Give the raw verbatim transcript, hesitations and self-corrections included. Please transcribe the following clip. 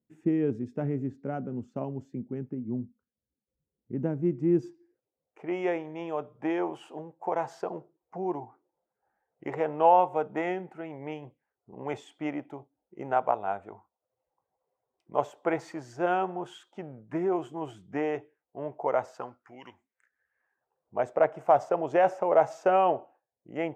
fez está registrada no Salmo cinquenta e um. E Davi diz: cria em mim, ó Deus, um coração puro e renova dentro em mim um espírito inabalável. Nós precisamos que Deus nos dê um coração puro. Mas para que façamos essa oração e em